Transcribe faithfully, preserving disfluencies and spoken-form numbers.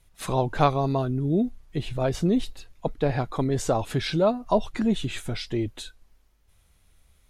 Frau Karamanou, ich weiß nicht, ob der Herr Kommissar Fischler auch Griechisch versteht.